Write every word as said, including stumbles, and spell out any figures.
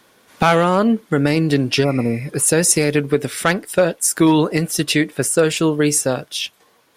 Baran remained in Germany, associated with the Frankfurt School Institute for Social Research.